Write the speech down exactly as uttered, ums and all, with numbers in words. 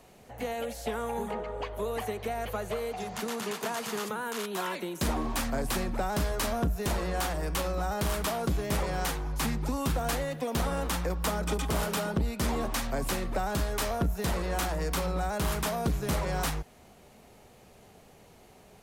É o chão, você quer fazer de tudo pra chamar minha atenção. Vai sentar nervosinha, rebolar nervosinha. Se tu tá reclamando, eu parto pras amiguinhas. Vai sentar nervosinha, rebolar nervosinha.